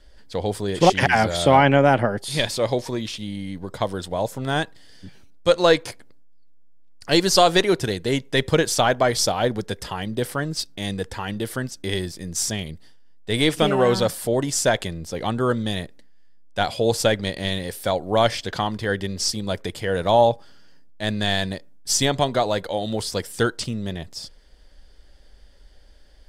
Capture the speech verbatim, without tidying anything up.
So hopefully she's, I have, uh, so I know that hurts. Yeah, so hopefully she recovers well from that. But like, I even saw a video today. They they put it side by side with the time difference, and the time difference is insane. They gave Thunder yeah. Rosa forty seconds, like under a minute, that whole segment, and it felt rushed. The commentary didn't seem like they cared at all. And then C M Punk got like almost like thirteen minutes.